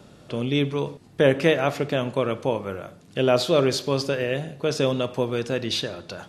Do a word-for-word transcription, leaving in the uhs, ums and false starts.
Un libro Perché Africa è ancora povera e la sua risposta è: questa è una povertà di scelta.